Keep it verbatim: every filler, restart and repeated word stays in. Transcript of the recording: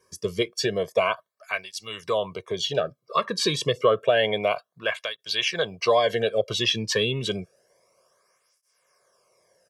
is the victim of that, and it's moved on because, you know, I could see Smith Rowe playing in that left eight position and driving at opposition teams and